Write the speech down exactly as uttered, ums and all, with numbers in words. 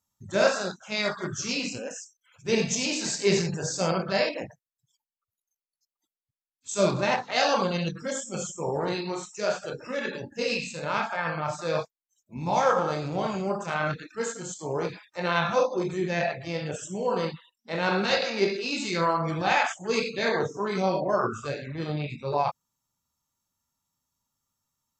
doesn't care for Jesus, then Jesus isn't the son of David. So that element in the Christmas story was just a critical piece, and I found myself marveling one more time at the Christmas story, and I hope we do that again this morning. And I'm making it easier on you. Last week, there were three whole words that you really needed to lock.